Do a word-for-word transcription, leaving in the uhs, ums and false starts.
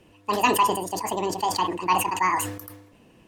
Sein Gesang zeichnete sich durch außergewöhnliche Fähigkeiten und ein weites Repertoire aus.